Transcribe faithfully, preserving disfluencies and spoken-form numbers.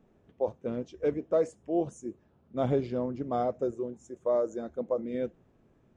importante, evitar expor-se na região de matas, onde se fazem acampamento,